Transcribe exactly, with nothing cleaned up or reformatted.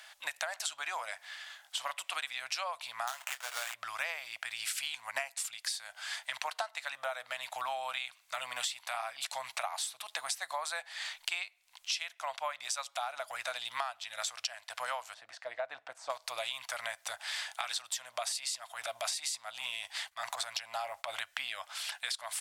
nettamente superiore, soprattutto per i videogiochi, ma anche per i Blu-ray, per i film, Netflix. È importante calibrare bene i colori, la luminosità, il contrasto, tutte queste cose che cercano poi di esaltare la qualità dell'immagine, la sorgente. Poi ovvio, se vi scaricate il pezzotto da internet a risoluzione bassissima, a qualità bassissima, lì manco San Gennaro o Padre Pio riescono a